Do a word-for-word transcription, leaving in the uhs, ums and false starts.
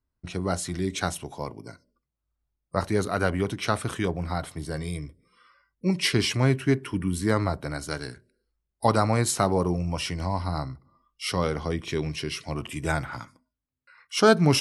که وسیله کسب و کار بودن. وقتی از ادبیات کف خیابون حرف میزنیم، اون چشمای توی تودوزی هم مد نظره. آدمای سوار اون ماشین ها هم، شاعرهایی که اون چشمها رو دیدن هم. شاید